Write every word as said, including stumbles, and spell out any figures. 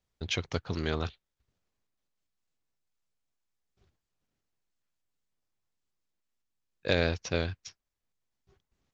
Çok takılmıyorlar. Evet, evet.